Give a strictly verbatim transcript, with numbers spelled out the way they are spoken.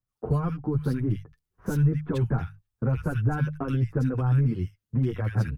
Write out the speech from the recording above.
ख्वाबको संगीत सन्दीप चौटा र सज्जाद अली चन्दवानीले दिएका छन्।